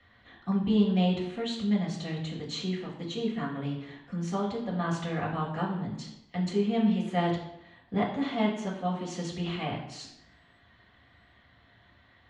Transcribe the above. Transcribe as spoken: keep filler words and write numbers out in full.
On being made First Minister to the chief of the Ji family, consulted the master about government, and to him he said, "Let the heads of offices be heads."